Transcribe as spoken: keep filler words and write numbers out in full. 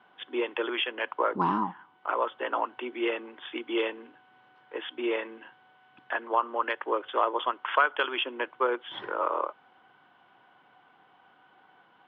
S B N Television Network. Wow. I was then on T V N, C B N, S B N, and one more network. So I was on five television networks. Uh,